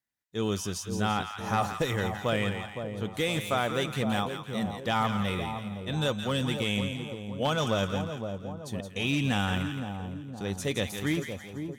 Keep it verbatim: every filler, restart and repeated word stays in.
It was just not how they were playing. So game five, they came out and dominated. Ended up winning the game one eleven to eighty-nine. So they take a three